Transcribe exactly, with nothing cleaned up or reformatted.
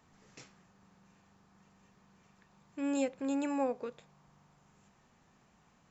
нет мне не могут